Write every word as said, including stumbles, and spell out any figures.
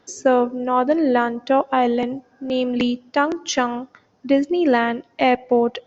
Serve northern Lantau Island, namely Tung Chung, Disneyland Airport